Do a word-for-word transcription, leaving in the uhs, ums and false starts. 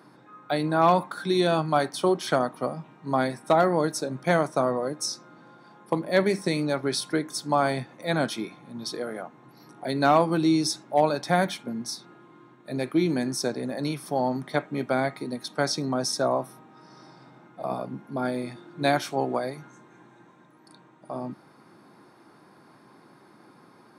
I now clear my throat chakra, my thyroids and parathyroids, from everything that restricts my energy in this area. I now release all attachments and agreements that in any form kept me back in expressing myself um, my natural way. Um,